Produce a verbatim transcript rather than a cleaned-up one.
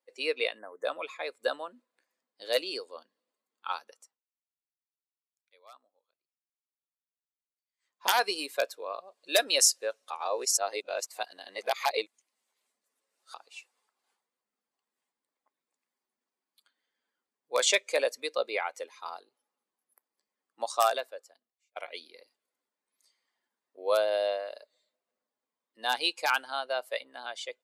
كثير لأنه دم الحيض دم غليظ عادة، قوامه غليظ. هذه فتوى لم يسبق قعاوي الساهبة استفأنا أن حائل خائش، وشكلت بطبيعة الحال مخالفة شرعية، وناهيك عن هذا فإنها شك